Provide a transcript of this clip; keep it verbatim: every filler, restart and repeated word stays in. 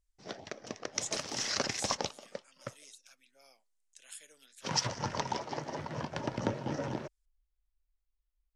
A Madrid, a Bilbao, trajeron el cambio.